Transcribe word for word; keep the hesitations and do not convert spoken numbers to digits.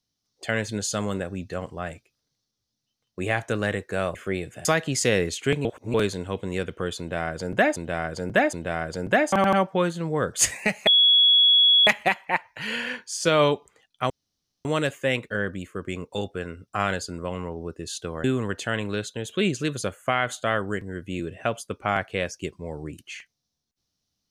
turn us into someone that we don't like. We have to let it go, free of that. It's like he said, it's drinking poison, hoping the other person dies, and that's and dies, and that's and dies, and that's how poison works. So I want to thank Irby for being open, honest, and vulnerable with his story. You and returning listeners, please leave us a five-star written review. It helps the podcast get more reach.